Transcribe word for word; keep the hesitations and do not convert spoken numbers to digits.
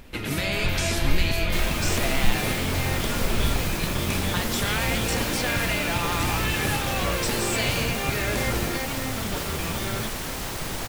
It makes me sad. I tried to turn it off to save you.